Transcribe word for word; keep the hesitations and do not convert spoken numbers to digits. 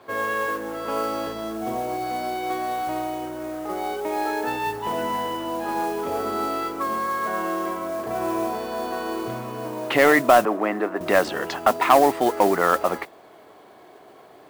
Carried by the wind of the desert, a powerful odor of a